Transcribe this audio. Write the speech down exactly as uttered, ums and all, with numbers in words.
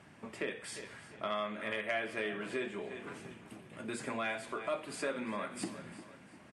ticks, um, and it has a residual. This can last for up to seven months.